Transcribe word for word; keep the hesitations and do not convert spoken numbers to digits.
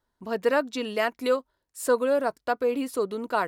भद्रक जिल्ल्यांतल्यो सगळ्यो रक्तपेढी सोदून काड.